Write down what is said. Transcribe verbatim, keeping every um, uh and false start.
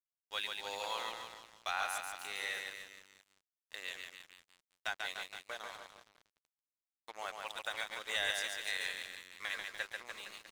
voleibol, básquet, eh, también, bueno, como deporte también podría decir que me metí al tenis